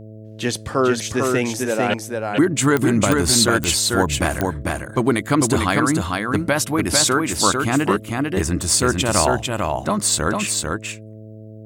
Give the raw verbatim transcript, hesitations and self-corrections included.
Just purge, Just purge the things, the that, things I, that I... We're driven, we're by, driven the search by the search for better. For better. But when it comes, to, when hiring, it comes to hiring, the best way, the to, best search way to search for a candidate, for a candidate isn't to search, isn't at, to all. search at all. Don't search. Don't search.